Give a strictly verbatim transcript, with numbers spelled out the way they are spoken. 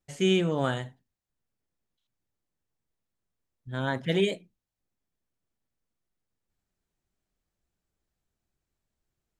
ऐसी वो है। हाँ चलिए।